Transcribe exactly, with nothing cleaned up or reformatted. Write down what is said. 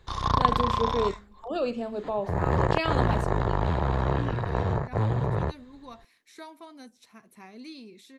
那就是会总有一天会爆发的。这样的话，嗯，然后我觉得，如果双方的财财力是